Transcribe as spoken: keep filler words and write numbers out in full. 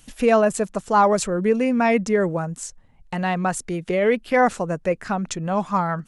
feel as if the flowers were really my dear ones, and I must be very careful that they come to no harm.